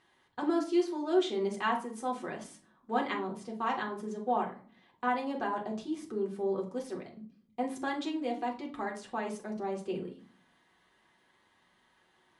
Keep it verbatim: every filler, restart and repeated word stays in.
A most useful lotion is acid sulfurous, one ounce to five ounces of water, adding about a teaspoonful of glycerin, and sponging the affected parts twice or thrice daily.